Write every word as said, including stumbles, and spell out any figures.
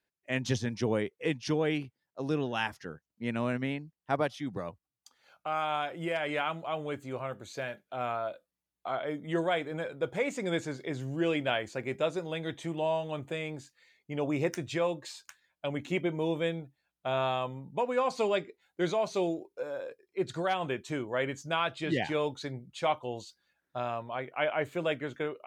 and just enjoy enjoy a little laughter. You know what I mean? How about you, bro? Uh, yeah, yeah, I'm I'm with you one hundred percent. Uh, uh, you're right, and the, the pacing of this is is really nice. Like, it doesn't linger too long on things. You know, we hit the jokes and we keep it moving. Um, but we also like. There's also uh, it's grounded too, right? It's not just yeah. jokes and chuckles. Um, I, I I feel like there's gonna.